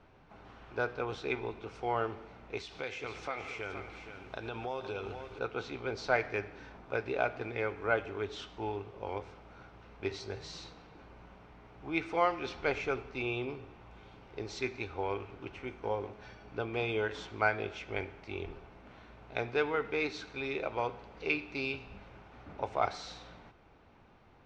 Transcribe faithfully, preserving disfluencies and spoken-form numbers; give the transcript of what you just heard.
that was able to form a special function and a model that was even cited by the Ateneo Graduate School of Business. We formed a special team in City Hall, which we call the Mayor's Management Team. And there were basically about eighty of us.